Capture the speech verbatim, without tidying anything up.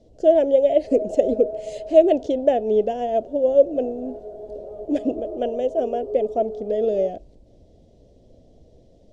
จะทำยังไงถึงจะหยุดให้มันคิดแบบนี้ได้อะเพราะว่ามันมันมันไม่สามารถเปลี่ยนความคิดได้เลยอะ